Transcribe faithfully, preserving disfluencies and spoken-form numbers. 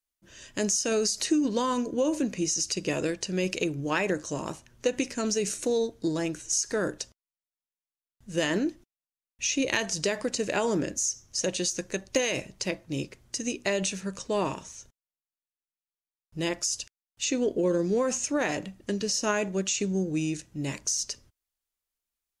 and sews two long woven pieces together to make a wider cloth that becomes a full-length skirt. Then, she adds decorative elements, such as the kate technique, to the edge of her cloth. Next, she will order more thread and decide what she will weave next.